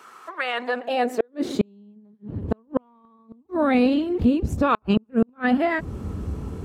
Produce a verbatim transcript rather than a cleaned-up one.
Random answer machine. The wrong brain keeps talking through my head.